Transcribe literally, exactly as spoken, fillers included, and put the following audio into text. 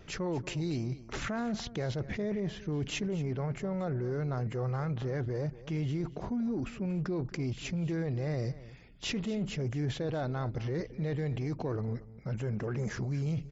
초기 프랑스 게서 페리스로 칠륜 이동청과 르난 조난 제베 게지 쿠유 순급기 칭되네 칠진 저주세라 남브레 내던 디고는 맞은 돌린 휴기